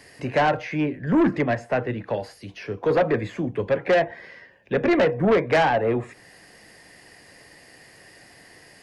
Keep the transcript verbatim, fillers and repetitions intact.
l'ultima estate di Kostic, cosa abbia vissuto, perché le prime due gare